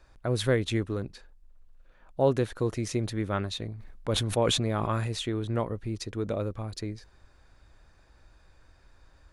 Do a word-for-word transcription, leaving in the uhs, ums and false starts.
I was very jubilant. All difficulty seemed to be vanishing, but unfortunately our history was not repeated with the other parties.